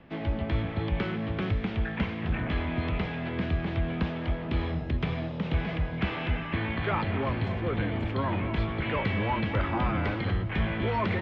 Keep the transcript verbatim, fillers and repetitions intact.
Got one foot in front, got one behind. Walking